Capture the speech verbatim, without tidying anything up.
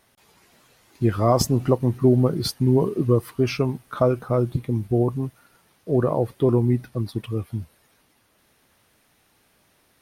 Die Rasen-Glockenblume ist nur über frischem, kalkhaltigem Boden oder auf Dolomit anzutreffen.